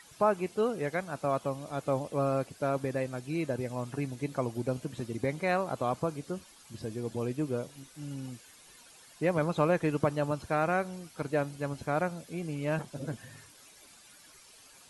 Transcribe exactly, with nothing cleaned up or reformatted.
apa gitu ya kan, atau atau atau uh, kita bedain lagi dari yang laundry, mungkin kalau gudang tuh bisa jadi bengkel atau apa gitu, bisa juga, boleh juga. Hmm. Ya memang soalnya kehidupan zaman sekarang, kerjaan zaman sekarang ini ya